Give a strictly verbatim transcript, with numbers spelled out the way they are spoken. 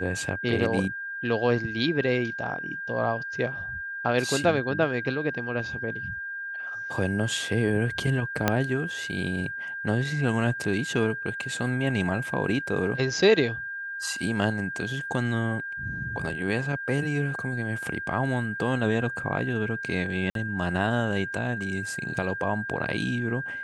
de esa pero peli. luego es libre y tal, y toda la hostia. A ver, cuéntame, Sí. cuéntame, ¿qué es lo que te mola de esa peli? Pues no sé, pero es que los caballos, y no sé si alguna vez te lo he dicho, bro, pero es que son mi animal favorito, bro. ¿En serio? Sí, man, entonces cuando, cuando yo veía esa peli, bro, es como que me flipaba un montón la vida de los caballos, bro, que vivían en manada y tal, y se galopaban por ahí, bro.